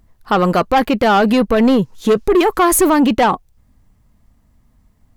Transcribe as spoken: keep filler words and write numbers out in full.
அவங்க அப்பா கிட்ட ஆர்கியூ பண்ணி எப்படியோ காசு வாங்கிட்டான்.